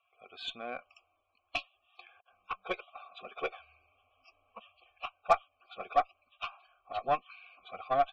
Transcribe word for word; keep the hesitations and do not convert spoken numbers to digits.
Load a snare. Click. That's not a click. Clap. That's not a clap. Hi-hat one. That's not a hi-hat.